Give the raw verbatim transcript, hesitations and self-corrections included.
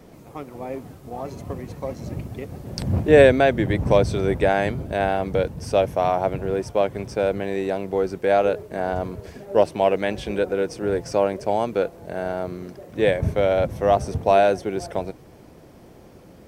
Home and away wise, it's probably as close as it could get. Yeah, maybe a bit closer to the game, um, but so far I haven't really spoken to many of the young boys about it. Um, Ross might have mentioned it, that it's a really exciting time, but um, yeah, for, for us as players, we're just concentrating.